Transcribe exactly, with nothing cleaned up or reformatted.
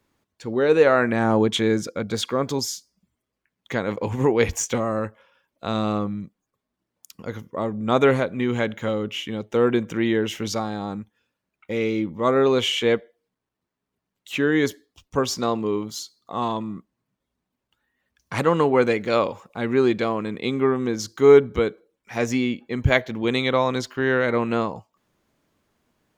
to where they are now, which is a disgruntled kind of overweight star, um, like another he- new head coach, you know, third in three years for Zion, a rudderless ship, curious personnel moves. Um, I don't know where they go. I really don't. And Ingram is good, but has he impacted winning at all in his career? I don't know.